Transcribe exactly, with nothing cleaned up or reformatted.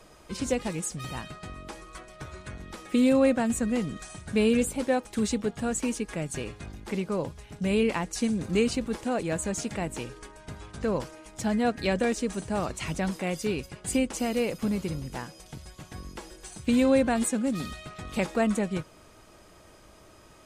시작하겠습니다. 브이오에이 방송은 매일 새벽 두 시부터 세 시까지, 그리고 매일 아침 네 시부터 여섯 시까지, 또 저녁 여덟 시부터 자정까지 세 차례 보내드립니다. 브이오에이 방송은 객관적이고